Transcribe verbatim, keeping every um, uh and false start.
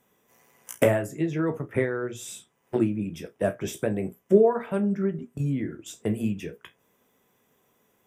As Israel prepares to leave Egypt after spending four hundred years in Egypt,